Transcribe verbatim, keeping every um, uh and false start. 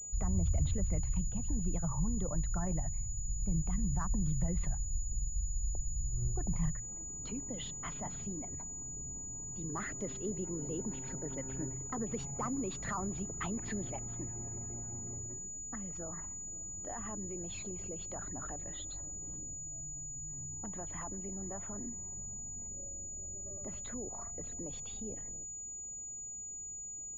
dann nicht entschlüsselt, vergessen Sie Ihre Hunde und Gäule, denn dann warten die Wölfe. Guten Tag. Typisch Assassinen. Die Macht des ewigen Lebens zu besitzen, aber sich dann nicht trauen, sie einzusetzen. Also, da haben Sie mich schließlich doch noch erwischt. Und was haben Sie nun davon? Das Tuch ist nicht hier.